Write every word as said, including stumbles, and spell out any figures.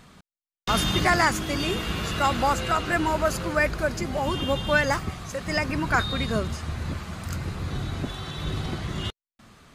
Hospital आसती stop bus stop रे मो बस को वेट करछि बहुत भोक होला से लगी मु काकुड़ी खाऊछि।